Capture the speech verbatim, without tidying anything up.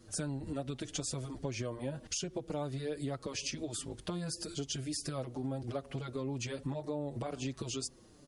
cen na dotychczasowym poziomie przy poprawie jakości usług. To jest rzeczywisty argument, dla którego ludzie mogą bardziej korzystać